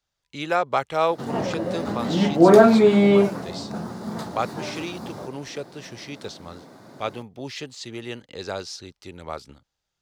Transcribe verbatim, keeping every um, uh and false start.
ایلا بھٹ آو کنۄہ شیتھ تہٕ پنژشیٖتھ ژس منٛز حکومتس دٔسۍ پدم شری تہٕ کنۄہ شیتھ تہٕ شُشیٖتھ منٛز پدم بھوشن سِوِلین اعزاز سۭتۍ تہِ نوازنہٕ۔